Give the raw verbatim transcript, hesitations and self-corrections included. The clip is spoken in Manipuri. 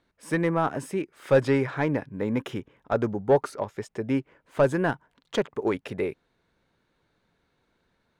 ꯁꯤꯅꯦꯃꯥ ꯑꯁꯤ ꯐꯖꯩ ꯍꯥꯏꯅ ꯅꯩꯅꯈꯤ ꯑꯗꯨꯕꯨ ꯕꯣꯛꯁ ꯑꯣꯐꯤꯁꯇꯗꯤ ꯐꯖꯅ ꯆꯠꯄ ꯑꯣꯏꯈꯤꯗꯦ꯫